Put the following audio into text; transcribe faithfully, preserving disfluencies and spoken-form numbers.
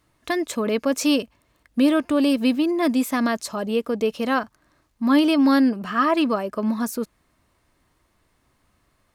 ton छोडेपछि मेरो टोली विभिन्न दिशामा छरिएको देखेर मैले मन भारी भएको महसुस